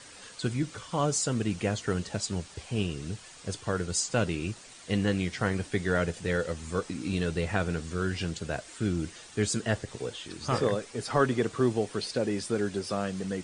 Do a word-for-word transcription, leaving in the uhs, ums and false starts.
So if you cause somebody gastrointestinal pain as part of a study, and then you're trying to figure out if they're aver- you know they have an aversion to that food, there's some ethical issues. Huh. So it's hard to get approval for studies that are designed to make